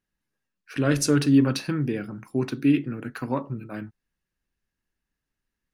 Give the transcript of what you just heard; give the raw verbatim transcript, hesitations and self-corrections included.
Vielleicht sollte jemand Himbeeren, rote Beeten oder Karotten in einen